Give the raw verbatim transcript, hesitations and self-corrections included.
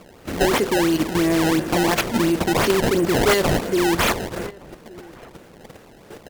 basically, you know, I'm asking you to think and develop these